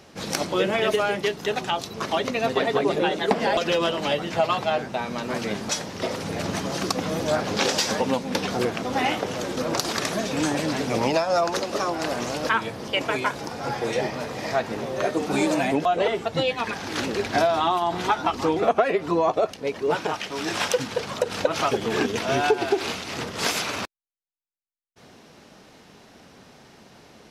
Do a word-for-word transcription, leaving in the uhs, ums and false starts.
เอาปืนให้เขาไปเดี๋ยวเดี๋ยวนักข่าวถอยนิดนึงครับให้ตำรวจถ่ายถ่ายรูปใหญ่เดินมาตรงไหนที่ทะเลาะกันตามมันไม่มีผมลงตรงไหนอย่างนี้นะเราไม่ต้องเข้าขนาดนั้นอ่ะเห็นปะปะปุ๋ยข้าเห็นแล้วตัวปุ๋ยตรงไหนตอนนี้เขาตัวเองออกมาเออเอามัดผักถุงไม่กลัวไม่กลัวมัดผักถุงมัดผักถุง